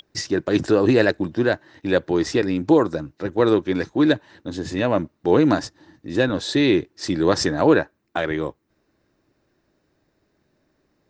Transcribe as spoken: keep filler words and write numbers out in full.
si al país todavía la cultura y la poesía le importan. Recuerdo que en la escuela nos enseñaban poemas, ya no sé si lo hacen ahora, agregó.